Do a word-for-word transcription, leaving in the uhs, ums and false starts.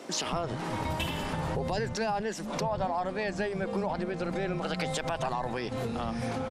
مش حاضر. وبعدين تلاقي ناس بتقعد على العربيه زي ما يكون واحد بيضرب بين المخدة كشافات على العربيه. اه